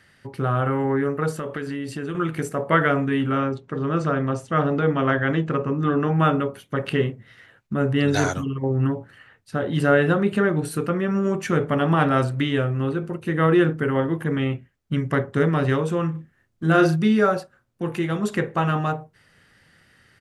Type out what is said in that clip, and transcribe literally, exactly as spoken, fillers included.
Claro, y un resto, pues sí, si es uno el que está pagando y las personas además trabajando de mala gana y tratándolo uno mal, no, pues para qué, más bien se Claro. pilla uno. O sea, y sabes a mí que me gustó también mucho de Panamá, las vías, no sé por qué Gabriel, pero algo que me impactó demasiado son las vías, porque digamos que Panamá